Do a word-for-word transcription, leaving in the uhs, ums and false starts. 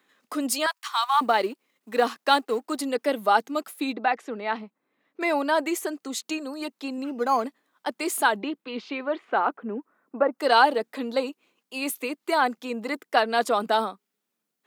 ਖੁੰਝੀਆਂ ਥਾਵਾਂ ਬਾਰੇ ਗ੍ਰਾਹਕਾਂ ਤੋਂ ਕੁੱਝ ਨਕਰਵਾਤਮਕ ਫੀਡਬੈਕ ਸੁਣਿਆ ਹੈ। ਮੈਂ ਉਨ੍ਹਾਂ ਦੀ ਸੰਤੁਸ਼ਟੀ ਨੂੰ ਯਕੀਨੀ ਬਣਾਉਣ ਅਤੇ ਸਾਡੀ ਪੇਸ਼ੇਵਰ ਸਾਖ ਨੂੰ ਬਰਕਰਾਰ ਰੱਖਣ ਲਈ ਇਸ 'ਤੇ ਧਿਆਨ ਕੇਂਦਰਤ ਕਰਨਾ ਚਾਹੁੰਦਾ ਹਾਂ।